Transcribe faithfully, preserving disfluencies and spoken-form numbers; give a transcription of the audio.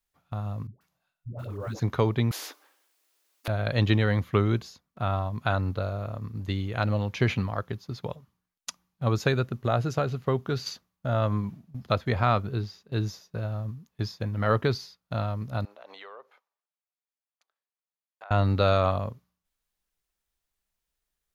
um, uh, resin coatings, uh, engineering fluids, um, and um, the animal nutrition markets as well. I would say that the plasticizer focus um, that we have is is um, is in Americas um, and, and Europe, and uh,